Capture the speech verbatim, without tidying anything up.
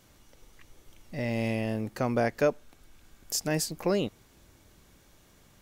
and come back up. It's nice and clean.